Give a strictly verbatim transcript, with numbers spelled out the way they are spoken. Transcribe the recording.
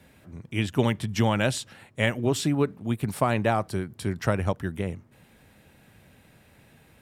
is going to join us, and we'll see what we can find out to, to try to help your game.